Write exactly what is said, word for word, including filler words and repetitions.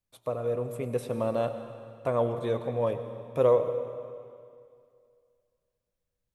para ver un fin de semana tan aburrido como hoy. Pero